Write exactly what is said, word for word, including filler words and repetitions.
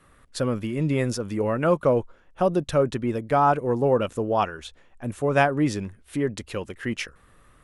Some of the Indians of the Orinoco held the toad to be the god or lord of the waters, and for that reason feared to kill the creature.